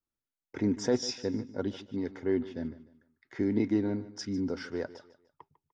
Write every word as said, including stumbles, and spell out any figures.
Prinzesschen richten ihr Krönchen, Königinnen ziehen das Schwert.